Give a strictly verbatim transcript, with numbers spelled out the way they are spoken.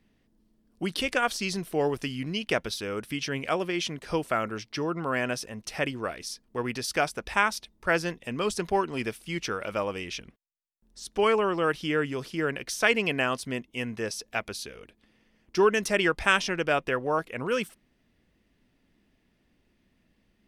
We kick off Season four with a unique episode featuring Elevation co-founders Jordan Moranis and Teddy Rice, where we discuss the past, present, and most importantly, the future of Elevation. Spoiler alert here, you'll hear an exciting announcement in this episode. Jordan and Teddy are passionate about their work and really